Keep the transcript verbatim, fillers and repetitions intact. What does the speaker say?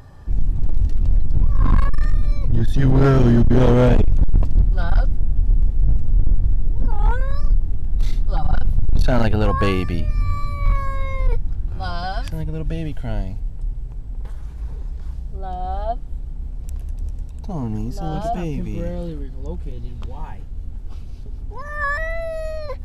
Yes, you will. You'll be alright. Love? Love? You sound like a little baby. Love? You sound like a little baby crying. Love? Tony, you sound like a baby. Temporarily relocated. Why?